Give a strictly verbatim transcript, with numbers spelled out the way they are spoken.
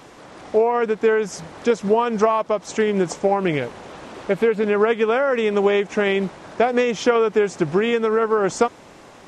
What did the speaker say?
or that there's just one drop upstream that's forming it. If there's an irregularity in the wave train, that may show that there's debris in the river or something.